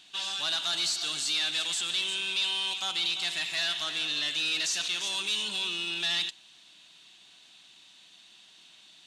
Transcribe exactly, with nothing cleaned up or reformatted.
ولقد استهزئ برسل من قبلك فحاق بالذين سخروا منهم ما